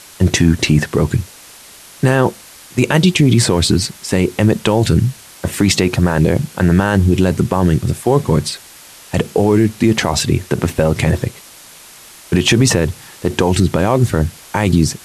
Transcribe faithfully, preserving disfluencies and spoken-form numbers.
and two teeth broken. Now, the anti-treaty sources say Emmett Dalton, a Free State commander and the man who had led the bombing of the forecourts, had ordered the atrocity that befell Kenefick. But it should be said that Dalton's biographer argues